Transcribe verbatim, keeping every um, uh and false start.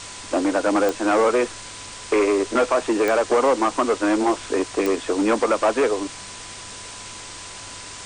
también la Cámara de Senadores. Eh, no es fácil llegar a acuerdos, más cuando tenemos este, se unió por la patria con